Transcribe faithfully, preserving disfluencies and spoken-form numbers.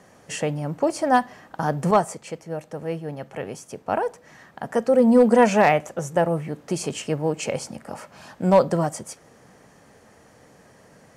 решением Путина двадцать четвёртого июня провести парад, который не угрожает здоровью тысяч его участников, но двадцать